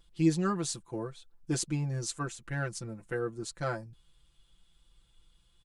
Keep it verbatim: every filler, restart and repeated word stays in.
He is nervous, of course, this being his first appearance in an affair of this kind.